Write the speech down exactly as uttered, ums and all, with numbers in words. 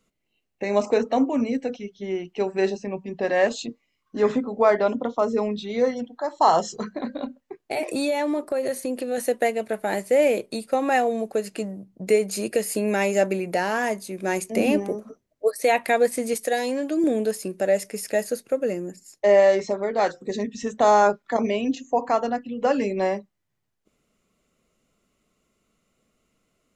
Tem umas coisas tão bonitas que, que, que eu vejo assim no Pinterest e eu fico guardando pra fazer um dia e nunca faço. É, e é uma coisa assim que você pega pra fazer, e como é uma coisa que dedica assim mais habilidade, mais tempo, Uhum. você acaba se distraindo do mundo, assim, parece que esquece os problemas. É, isso é verdade, porque a gente precisa estar com a mente focada naquilo dali, né?